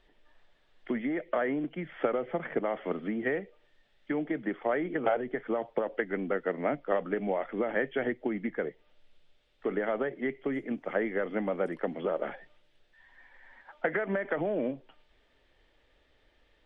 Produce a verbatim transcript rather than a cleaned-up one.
तो ये आइन की सरासर खिलाफ वर्जी है, क्योंकि दिफाई इदारे के खिलाफ प्रोपेगेंडा करना काबिल मुआखजा है, चाहे कोई भी करे। तो लिहाजा एक तो ये इंतहाई गैर जिम्मेदारी का मुजाहरा है। अगर मैं कहूं